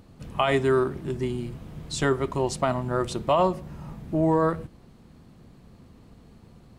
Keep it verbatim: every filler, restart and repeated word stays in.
either the cervical spinal nerves above or